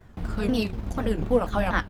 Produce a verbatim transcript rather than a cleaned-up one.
เคยมีคนอื่นพูดกับเขาอย่างอ่ะ